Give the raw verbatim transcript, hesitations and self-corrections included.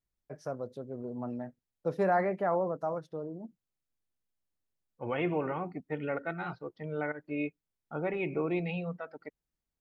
अक्सर बच्चों के मन में। तो फिर आगे क्या हुआ बताओ स्टोरी में। वही बोल रहा हूँ कि फिर लड़का ना सोचने लगा कि अगर ये डोरी नहीं होता तो